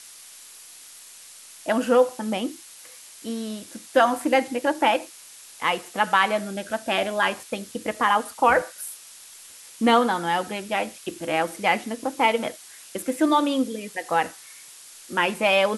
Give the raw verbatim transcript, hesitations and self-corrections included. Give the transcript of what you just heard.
É um jogo também. E tu, tu é um auxiliar de necrotério. Aí tu trabalha no necrotério lá e tu tem que preparar os corpos. Não, não, não é o Graveyard Keeper, é auxiliar de necrotério mesmo. Eu esqueci o nome em inglês agora. Mas é o,